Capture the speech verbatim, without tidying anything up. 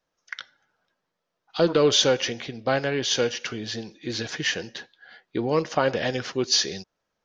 Although searching in binary search trees is efficient, you won't find any fruits in